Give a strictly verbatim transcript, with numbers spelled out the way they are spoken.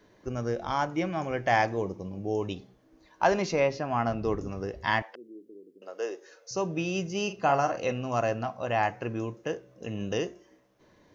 കൊടുക്കുന്നത് ആദ്യം നമ്മൾ ടാഗ് കൊടുക്കുന്നു ബോഡി, അതിനുശേഷമാണ് എന്ത് കൊടുക്കുന്നത് ആട്രിബ്യൂട്ട് കൊടുക്കുന്നത്. സോ ബി ജി കളർ എന്ന് പറയുന്ന ഒരു ആട്രിബ്യൂട്ട് ഉണ്ട്.